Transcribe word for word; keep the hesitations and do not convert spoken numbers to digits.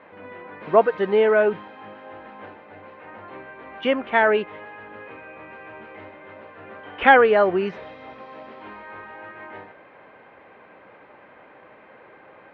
Robert De Niro, Jim Carrey, Cary Elwes,